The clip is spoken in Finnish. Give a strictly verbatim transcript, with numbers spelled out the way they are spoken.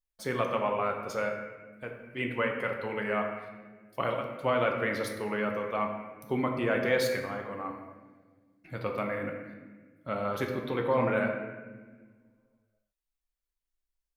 sillä tavalla, että se että Wind Waker tuli ja Twilight Princess tuli ja tota, kummakin jäi kesken aikoinaan. Ja tota niin, sitten kun tuli kolme D